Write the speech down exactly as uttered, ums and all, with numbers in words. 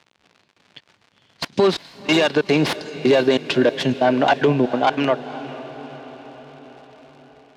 Suppose these are the things, these are the introductions. I'm not, I don't know. I'm not